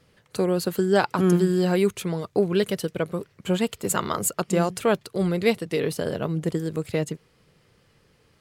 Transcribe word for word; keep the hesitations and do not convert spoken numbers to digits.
Tore och Sofia, att mm. vi har gjort så många olika typer av projekt tillsammans. Att jag mm. tror att omedvetet det du säger om driv och kreativitet